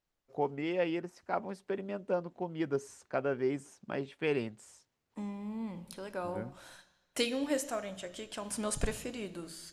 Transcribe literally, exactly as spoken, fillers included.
comer, aí eles ficavam experimentando comidas cada vez mais diferentes. Hum, que legal. Entendeu? Tem um restaurante aqui que é um dos meus preferidos,